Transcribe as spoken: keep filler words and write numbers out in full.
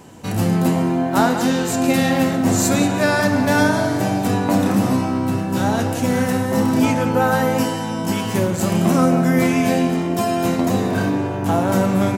I just can't sleep at night. I can't eat a bite because I'm hungry. I'm hungry.